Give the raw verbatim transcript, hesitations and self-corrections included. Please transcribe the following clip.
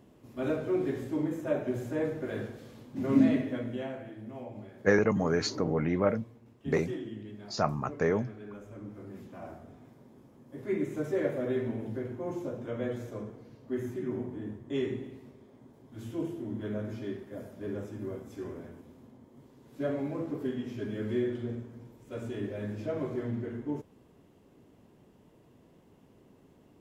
Ma d'altronde il suo messaggio sempre non è cambiare il nome. Pedro Modesto Bolívar, B. San Matteo. Della salute mentale. E quindi stasera faremo un percorso attraverso questi luoghi e il suo studio e la ricerca della situazione. Siamo molto felici di averle stasera e diciamo che è un percorso